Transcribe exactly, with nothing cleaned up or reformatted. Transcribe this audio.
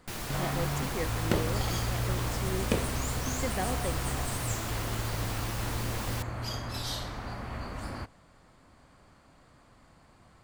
Can't wait to hear from you, and can't wait to keep developing this.